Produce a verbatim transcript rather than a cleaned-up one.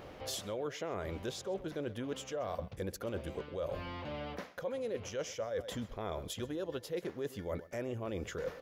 Snow or shine, this scope is going to do its job, and it's going to do it well. Coming in at just shy of two pounds, you'll be able to take it with you on any hunting trip.